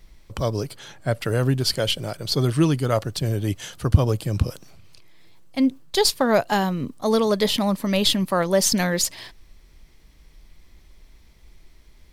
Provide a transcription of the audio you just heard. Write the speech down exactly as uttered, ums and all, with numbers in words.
public after every discussion item. So there's really good opportunity for public input. And just for um, a little additional information for our listeners,